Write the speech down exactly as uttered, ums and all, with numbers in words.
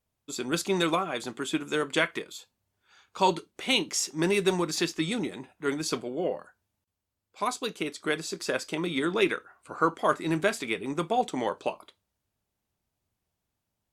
and risking their lives in pursuit of their objectives. Called Pinks, many of them would assist the Union during the Civil War. Possibly Kate's greatest success came a year later for her part in investigating the Baltimore plot.